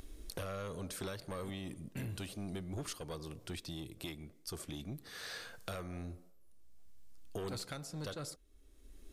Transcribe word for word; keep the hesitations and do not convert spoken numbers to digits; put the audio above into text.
Äh, und vielleicht mal irgendwie durch, mit dem Hubschrauber so durch die Gegend zu fliegen. Ähm, und das kannst du mit da, Just